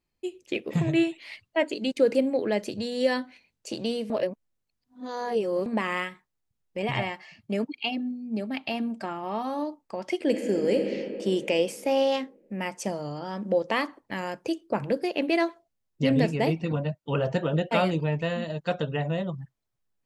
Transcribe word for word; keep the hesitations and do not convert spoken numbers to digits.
Chị cũng không đi. Là chị đi chùa Thiên Mụ là chị đi ờ, chị đi hội ứng hơi hiểu ông bà. Với lại là nếu mà em nếu mà em có có thích lịch sử ấy thì cái xe mà chở Bồ Tát à, Thích Quảng Đức ấy em biết không? Dạ Kim biết, Đật dạ biết đấy. Thích Quảng Đức. Ủa là Thích Quảng Đức có Đấy, liên quan tới, có từng ra Huế luôn hả?